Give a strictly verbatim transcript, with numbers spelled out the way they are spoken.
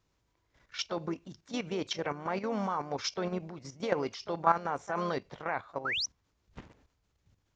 Чтобы идти вечером мою маму что-нибудь сделать, чтобы она со мной трахалась.